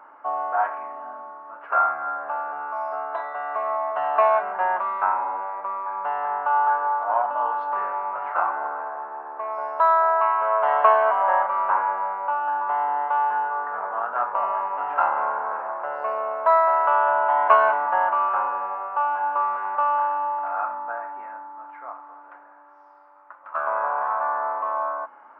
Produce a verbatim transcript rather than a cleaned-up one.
back in Metropolis. Almost in Metropolis. Coming up on Metropolis. I'm back in Metropolis.